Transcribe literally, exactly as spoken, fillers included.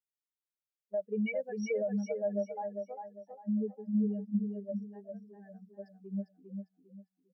La primera versió del navegador de Firefox amb moltes milers milers de dades en els primers primers primers